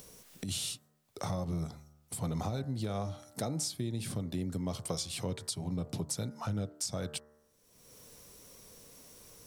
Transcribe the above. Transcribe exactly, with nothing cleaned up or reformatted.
Ich habe vor einem halben Jahr ganz wenig von dem gemacht, was ich heute zu hundert Prozent meiner Zeit